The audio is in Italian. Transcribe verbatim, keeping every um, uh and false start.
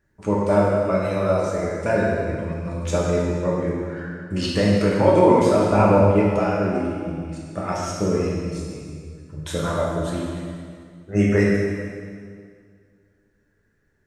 portare un panino dalla segretaria perché non, non c'avevo proprio il tempo e il modo, lo saltavo a pie pari di pasto e funzionava così. Ripeto.